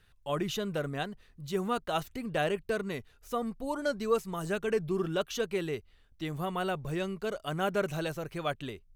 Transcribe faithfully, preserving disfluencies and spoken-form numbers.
ऑडिशनदरम्यान जेव्हा कास्टिंग डायरेक्टरने संपूर्ण दिवस माझ्याकडे दुर्लक्ष केले तेव्हा मला भयंकर अनादर झाल्यासारखे वाटले.